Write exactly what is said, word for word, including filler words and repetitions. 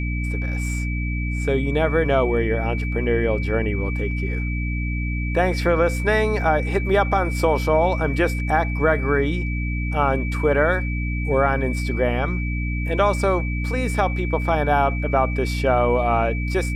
optimist, so you never know where your entrepreneurial journey will take you. Thanks for listening. Uh, hit me up on social. I'm just at Gregory on Twitter or on Instagram. And also, please help people find out about this show. Uh, just